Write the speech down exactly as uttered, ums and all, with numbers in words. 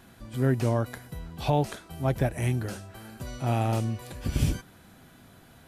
It's very dark. Hulk, like that anger. Um,